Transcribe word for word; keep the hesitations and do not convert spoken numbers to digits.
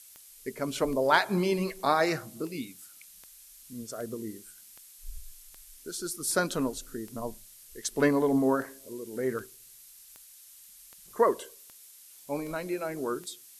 It comes from the Latin meaning I believe. It means I believe. This is the Sentinel's Creed, and I'll explain a little more a little later. Quote, only ninety-nine words.